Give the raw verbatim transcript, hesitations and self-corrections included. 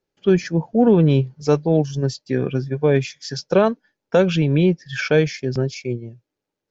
устойчивых уровней задолженности развивающихся стран также имеет решающее значение.